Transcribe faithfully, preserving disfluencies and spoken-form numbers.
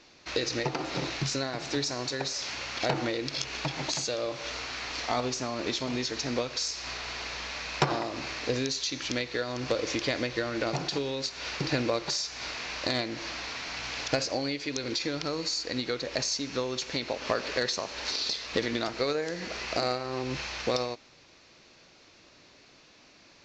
it's made. So now I have three silencers I've made. So I'll be selling each one of these for ten bucks. Um, it is cheap to make your own, but if you can't make your own, you don't have the tools, ten bucks. And that's only if you live in Chino Hills and you go to S C Village Paintball Park Airsoft. If you do not go there, um, well.